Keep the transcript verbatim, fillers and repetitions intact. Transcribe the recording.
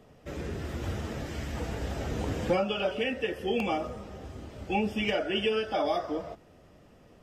Cuando la gente fuma un cigarrillo de tabaco,